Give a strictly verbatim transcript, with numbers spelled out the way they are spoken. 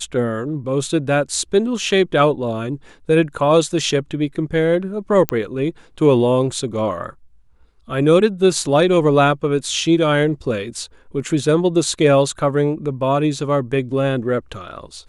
stern boasted that spindle-shaped outline that had caused the ship to be compared, appropriately, to a long cigar. I noted the slight overlap of its sheet iron plates, which resembled the scales covering the bodies of our big land reptiles.